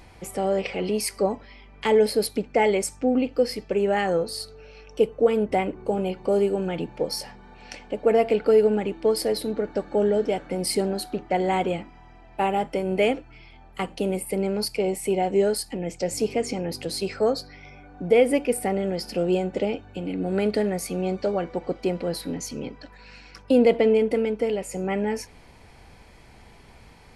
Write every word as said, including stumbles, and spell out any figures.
Estado de Jalisco a los hospitales públicos y privados que cuentan con el Código Mariposa. Recuerda que el Código Mariposa es un protocolo de atención hospitalaria para atender a quienes tenemos que decir adiós a nuestras hijas y a nuestros hijos desde que están en nuestro vientre, en el momento del nacimiento o al poco tiempo de su nacimiento, independientemente de las semanas